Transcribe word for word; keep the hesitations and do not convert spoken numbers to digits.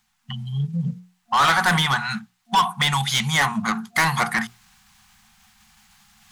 อืมอ๋อแล้วก็จะมีเหมือนพวกเมนูพรีเมียมแบบกั้งผัดกะทิ